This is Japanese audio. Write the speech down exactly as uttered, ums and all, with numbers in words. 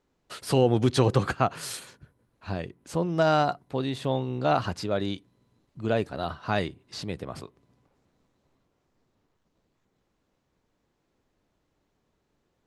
総務部長とかはい。そんなポジションがはち割ぐらいかな。はい。占めてます。